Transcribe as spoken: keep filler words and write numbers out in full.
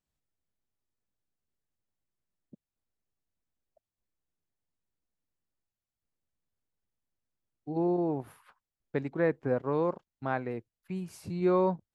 Uf, película de terror, Maleficio.